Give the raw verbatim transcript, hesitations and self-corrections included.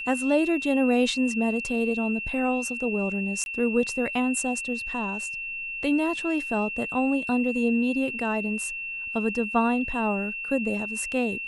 As later generations meditated on the perils of the wilderness through which their ancestors passed, they naturally felt that only under the immediate guidance of a divine power could they have escaped.